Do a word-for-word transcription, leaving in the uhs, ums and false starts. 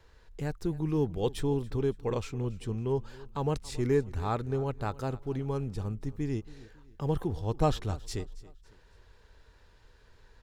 এতগুলো বছর ধরে পড়াশোনার জন্য আমার ছেলের ধার নেওয়া টাকার পরিমাণ জানতে পেরে আমার খুব হতাশ লাগছে।